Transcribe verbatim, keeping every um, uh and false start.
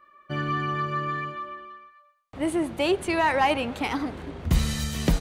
This is day two at writing camp.